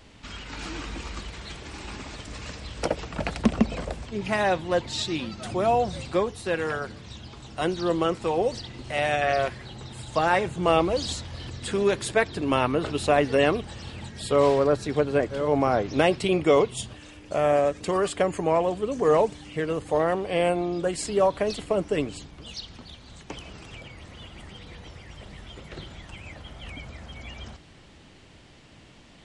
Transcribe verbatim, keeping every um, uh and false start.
We have, let's see, twelve goats that are under a month old, uh, five mamas, two expectant mamas besides them. So let's see, what is that? Oh my, nineteen goats. Uh, tourists come from all over the world here to the farm, and they see all kinds of fun things.